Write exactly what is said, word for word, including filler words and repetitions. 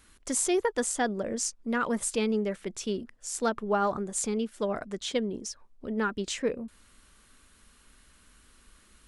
To say that the settlers, notwithstanding their fatigue, slept well on the sandy floor of the chimneys would not be true.